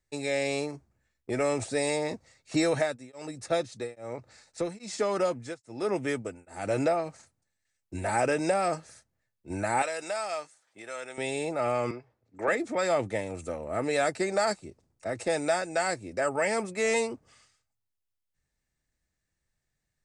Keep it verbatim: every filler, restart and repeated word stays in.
game. You know what I'm saying? Hill had the only touchdown. So he showed up just a little bit, but not enough. Not enough. Not enough. You know what I mean? Um, great playoff games, though. I mean, I can't knock it. I cannot knock it. That Rams game,